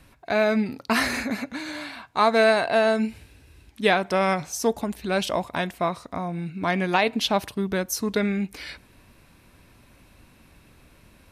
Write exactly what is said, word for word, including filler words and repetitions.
Ähm, aber ähm, ja, da so kommt vielleicht auch einfach ähm, meine Leidenschaft rüber zu dem